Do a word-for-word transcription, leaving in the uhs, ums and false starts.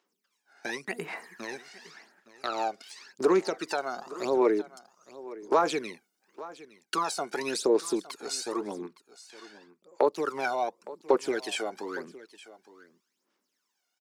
Hej. Hej. Hej. A druhý kapitán hovorí, vážený, tu nás som priniesol súd s rumom. Otvorme ho a počúvajte, čo vám poviem.